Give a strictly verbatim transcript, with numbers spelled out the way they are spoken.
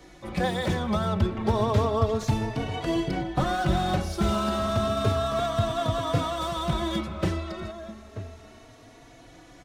Came and it was out of sight.